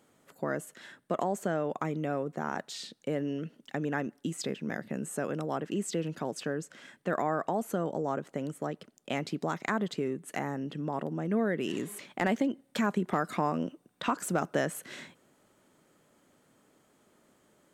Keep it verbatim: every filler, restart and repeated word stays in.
of course, but also I know that in, I mean, I'm East Asian American, so in a lot of East Asian cultures, there are also a lot of things like anti-Black attitudes and model minorities. And I think Cathy Park Hong talks about this